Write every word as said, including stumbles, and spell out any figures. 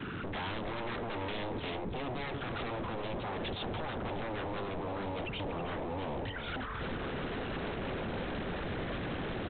And we're not the main thing. You're there for clinical needs or to support, but you're not really the one that people are in need.